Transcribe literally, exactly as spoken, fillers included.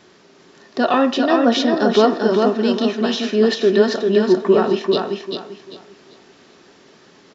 The original version above will probably give much views to those of you who grew up with it.